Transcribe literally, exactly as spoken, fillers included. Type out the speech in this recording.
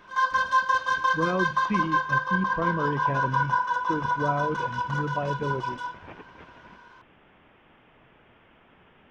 Roud C, a C primary academy, serves Roud and nearby villages.